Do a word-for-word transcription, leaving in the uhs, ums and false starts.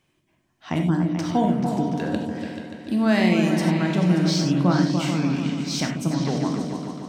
还蛮痛苦的，因为从来就没有习惯去想这么多嘛。